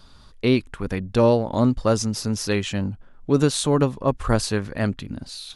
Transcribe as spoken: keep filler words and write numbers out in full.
ached with a dull, unpleasant sensation, with a sort of oppressive emptiness.